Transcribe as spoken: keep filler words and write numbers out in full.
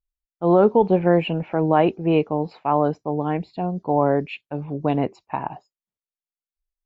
A local diversion for light vehicles follows the limestone gorge of Winnets Pass.